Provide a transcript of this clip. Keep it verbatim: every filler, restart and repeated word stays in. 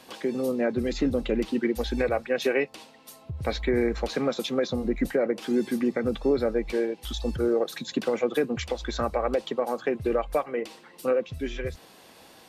parce que nous, on est à domicile, donc il y a l'équilibre émotionnel à bien gérer. Parce que forcément, les sentiments ils sont décuplés avec tout le public à notre cause, avec euh, tout ce qu'on peut, ce qui peut engendrer. Donc je pense que c'est un paramètre qui va rentrer de leur part, mais on a l'habitude de gérer ça.